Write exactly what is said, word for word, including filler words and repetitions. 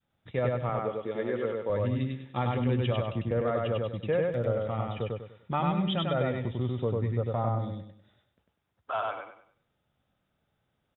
خیلی از پرداختی‌های رفاهی از جمله جاب کیپر و جاب سیکر ارائه خواهد شد. ممنون میشم در این خصوص توضیح بفرمایید. بله.